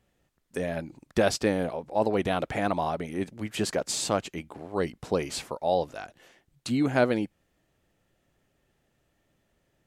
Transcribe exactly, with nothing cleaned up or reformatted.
and Destin, all the way down to Panama. I mean, it, we've just got such a great place for all of that. Do you have any